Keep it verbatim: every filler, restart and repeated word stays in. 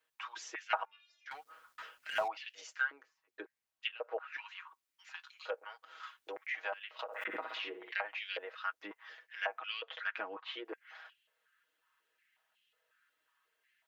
tous ces arts martiaux, là où ils se distinguent, c'est que tu es là pour survivre, en fait, concrètement. Donc tu vas aller frapper les parties génitales, tu vas aller frapper la glotte, la carotide.